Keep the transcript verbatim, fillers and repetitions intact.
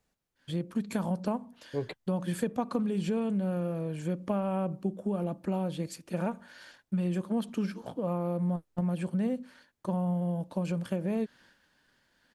J'ai plus de quarante ans, Ok. donc je fais pas comme les jeunes, euh, je vais pas beaucoup à la plage, et cetera. Mais je commence toujours euh, ma, ma journée quand, quand je me réveille.